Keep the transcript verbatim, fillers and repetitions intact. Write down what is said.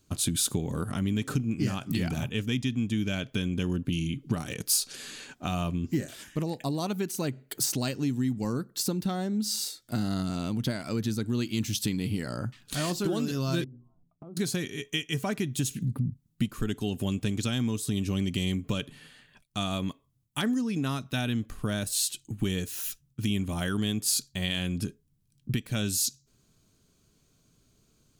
score. I mean, they couldn't yeah, not do yeah. that. If they didn't do that, then there would be riots. Um, yeah, but a, a lot of it's like slightly reworked sometimes, uh, which I which is like really interesting to hear. I also the really like. The, I was gonna say, if I could just be critical of one thing, because I am mostly enjoying the game, but um, I'm really not that impressed with the environments, and because